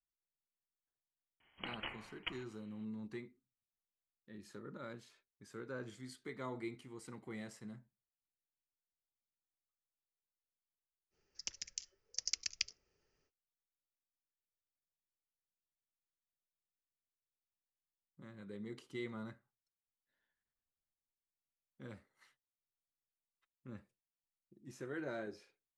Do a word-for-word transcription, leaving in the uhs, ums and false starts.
Ah, com certeza. Não, não tem. É, isso é verdade. Isso é verdade. É difícil pegar alguém que você não conhece, né? É, daí meio que queima, né? É, é. Isso é verdade.